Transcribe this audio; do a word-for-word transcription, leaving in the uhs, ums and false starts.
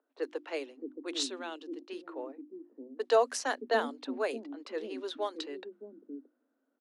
at the paling which surrounded the decoy, the dog sat down to wait until he was wanted.